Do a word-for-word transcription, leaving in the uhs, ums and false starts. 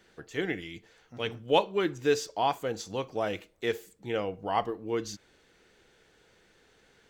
opportunity. Mm-hmm. Like, what would this offense look like if, you know, Robert Woods